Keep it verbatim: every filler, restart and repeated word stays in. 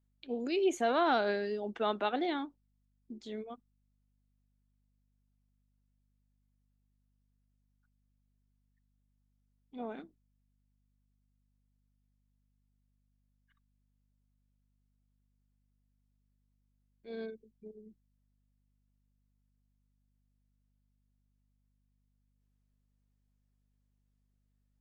Oui, ça va, euh, on peut en parler, hein. Dis-moi. Ouais. Hum,